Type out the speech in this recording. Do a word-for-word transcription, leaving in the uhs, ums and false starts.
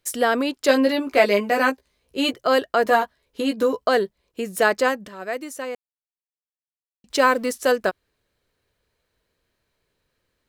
इस्लामी चंद्रीम कॅलेंडरांत ईद अल अधा ही धु अल हिज्जाच्या धाव्या दिसा येता, जी चार दीस चलता.